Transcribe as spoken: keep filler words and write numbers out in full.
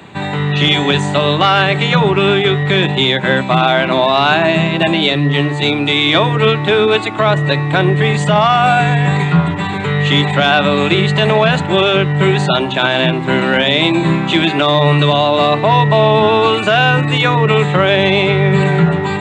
She whistled like a yodel, you could hear her far and wide, and the engine seemed to yodel too as it crossed the countryside. She traveled east and westward through sunshine and through rain. She was known to all the hobos as the yodel train.